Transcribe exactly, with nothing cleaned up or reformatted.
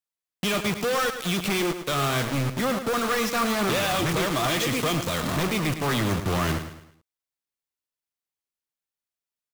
You know, before you came, uh, you were born and raised down here? Yeah, maybe, Claremont. I'm actually maybe, from Claremont. Maybe before you were born.